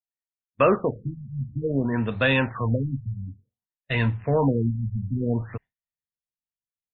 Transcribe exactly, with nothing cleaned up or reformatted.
Both of them been in the band for many years and formerly was the band for